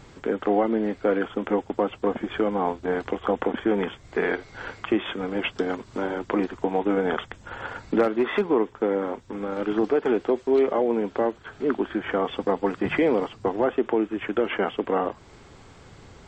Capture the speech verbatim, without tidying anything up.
pentru oamenii care sunt preocupați profesional de, sau profesionist de ce se numește politicul moldovenesc. Dar desigur că rezultatele topului au un impact inclusiv și asupra politicienilor, asupra clasei politice, dar și asupra